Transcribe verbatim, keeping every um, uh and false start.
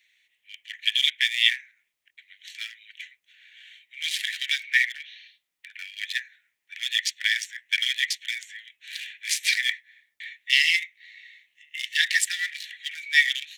y porque yo le pedía, porque me gustaban mucho, unos frijoles negros de la olla, de la olla express, de, de la olla express, digo, este, y, y ya que estaban los frijoles negros,